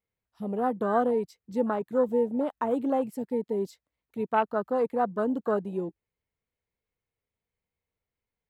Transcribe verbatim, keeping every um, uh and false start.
हमरा डर अछि जे माइक्रोवेवमे आगि लागि सकैत अछि। कृपा क के एकरा बन्द क दियौक।